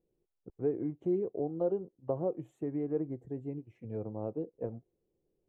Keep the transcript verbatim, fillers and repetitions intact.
Ve ülkeyi onların daha üst seviyelere getireceğini düşünüyorum abi. Yani